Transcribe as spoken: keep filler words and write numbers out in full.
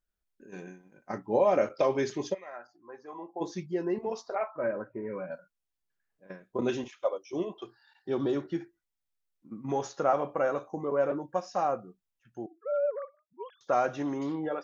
É, agora, talvez funcionasse, mas eu não conseguia nem mostrar para ela quem eu era. É, quando a gente ficava junto, eu meio que mostrava para ela como eu era no passado. Tipo, gostar de mim e ela